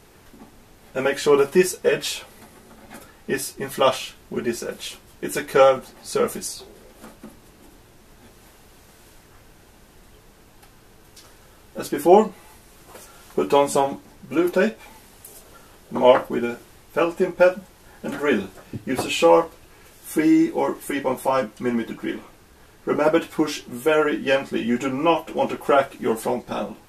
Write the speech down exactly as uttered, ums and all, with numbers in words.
And make sure that this edge is in flush with this edge. It's a curved surface. As before, put on some blue tape, mark with a felting pen and drill. Use a sharp three or three point five millimeter drill. Remember to push very gently. You do not want to crack your front panel.